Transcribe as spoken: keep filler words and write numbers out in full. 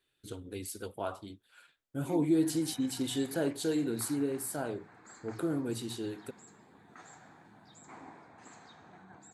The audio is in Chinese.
这种类似的话题。然后约基奇其实在这一轮系列赛，我个人认为其实跟